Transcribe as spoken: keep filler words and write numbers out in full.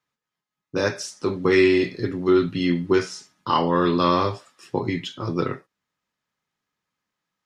That's the way it will be with our love for each other.